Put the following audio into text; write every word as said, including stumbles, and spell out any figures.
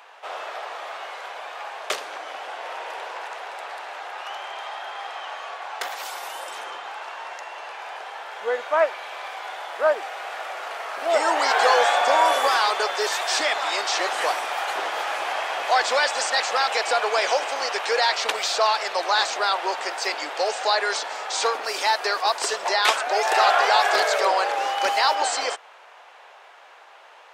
Ready to fight? Ready. Here we go, third round of this championship fight. All right, so as this next round gets underway, hopefully the good action we saw in the last round will continue. Both fighters certainly had their ups and downs, both got the offense going, but now we'll see if